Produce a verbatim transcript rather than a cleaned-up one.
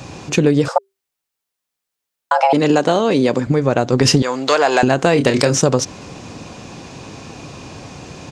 Yo lo viejo que viene enlatado y ya pues muy barato, qué sé yo, un dólar la lata y te alcanza a pasar.